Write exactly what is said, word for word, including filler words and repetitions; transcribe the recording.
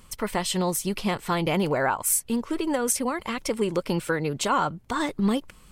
Professionals you can't find anywhere else, including those who aren't actively looking for a new job, but might